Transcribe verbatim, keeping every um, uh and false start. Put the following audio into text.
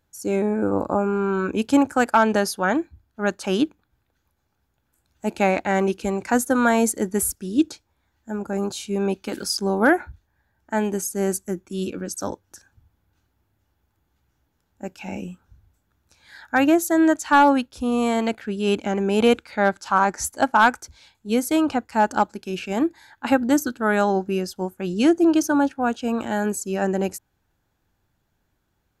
So um, you can click on this one, rotate. Okay, and you can customize the speed. I'm going to make it slower, and this is the result. Okay. Alright guys, and that's how we can create animated curve text effect using CapCut application. I hope this tutorial will be useful for you. Thank you so much for watching, and see you on the next